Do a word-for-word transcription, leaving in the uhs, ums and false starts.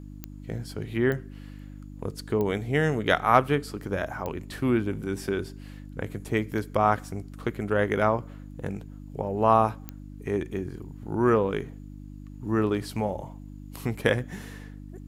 Okay, so here, let's go in here and we got objects. Look at that, how intuitive this is. And I can take this box and click and drag it out, and voila, it is really, really small. Okay,